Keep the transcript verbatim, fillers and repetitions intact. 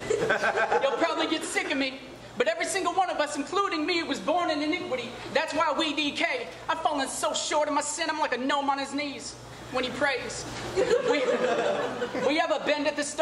You'll probably get sick of me, but every single one of us, including me, was born in iniquity. That's why we D K. I've fallen so short of my sin, I'm like a gnome on his knees when he prays. We, we have a bend at the start.